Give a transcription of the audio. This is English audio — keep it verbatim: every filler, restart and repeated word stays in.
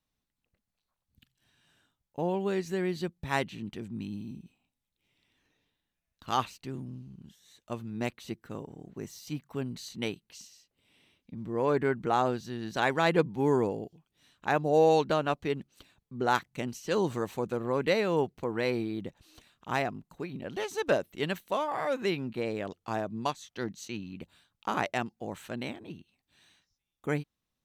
Always there is a pageant of me. Costumes of Mexico with sequined snakes, embroidered blouses. I ride a burro. I am all done up in black and silver for the rodeo parade. I am Queen Elizabeth in a farthingale. I am mustard seed. I am Orphan Annie. Great